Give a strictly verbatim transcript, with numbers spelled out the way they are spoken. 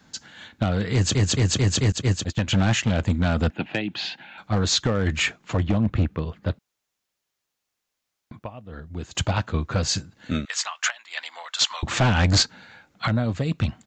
Now, it's it's it's it's it's it's, it's internationally, I think, now that the vapes are a scourge for young people that bother with tobacco because mm. it's not trendy anymore to smoke. Fags are now vaping.